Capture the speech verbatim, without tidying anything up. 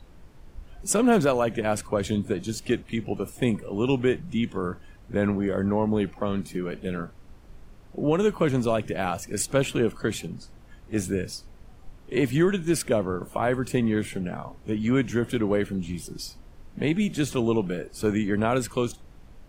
Sometimes I like to ask questions that just get people to think a little bit deeper than we are normally prone to at dinner. One of the questions I like to ask, especially of Christians, is this. If you were to discover five or ten years from now that you had drifted away from Jesus, maybe just a little bit so that you're not as close